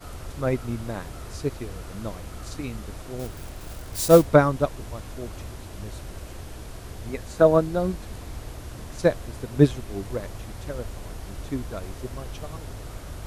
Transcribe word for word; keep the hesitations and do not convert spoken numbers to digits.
made me mad to sit here of a night and see him before me, so bound up with my fortunes and misfortunes, and yet so unknown to me, except as the miserable wretch who terrified me two days in my childhood.